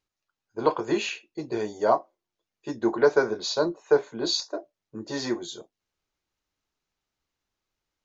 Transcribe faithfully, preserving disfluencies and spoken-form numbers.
D leqdic i d-theyya tiddukla tadelsant Taflest n Tizi Uzzu.